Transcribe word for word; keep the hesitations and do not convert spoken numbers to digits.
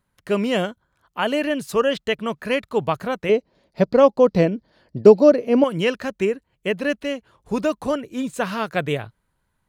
ᱠᱟᱹᱢᱤᱭᱟᱹ ᱟᱞᱮᱨᱮᱱ ᱥᱚᱨᱮᱥ ᱴᱮᱠᱱᱳᱠᱨᱮᱴ ᱠᱚ ᱵᱟᱠᱷᱨᱟᱛᱮ ᱦᱮᱯᱨᱟᱣ ᱠᱚ ᱴᱷᱮᱱ ᱰᱚᱜᱚᱨ ᱮᱢᱚᱜ ᱧᱮᱞ ᱠᱷᱟᱹᱛᱤᱨ ᱮᱫᱽᱨᱮᱛᱮ ᱦᱩᱫᱟᱹ ᱠᱷᱚᱱ ᱤᱧ ᱥᱟᱦᱟ ᱟᱠᱟᱫᱮᱭᱟ ᱾